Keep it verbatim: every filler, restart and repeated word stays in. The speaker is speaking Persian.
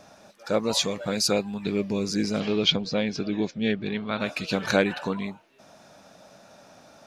قبل از چهار پنج ساعت مونده به بازی زن داداشم زنگ زد و گفت میای بریم ونک یکم خرید کنیم؟